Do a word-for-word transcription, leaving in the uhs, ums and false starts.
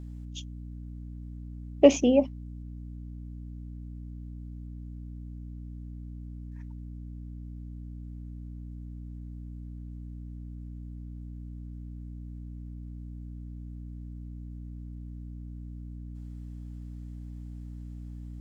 Pues sí.